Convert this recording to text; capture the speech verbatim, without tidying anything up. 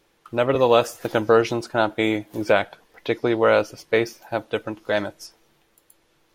Nevertheless, the conversions cannot be exact, particularly whereas the space have different gamuts.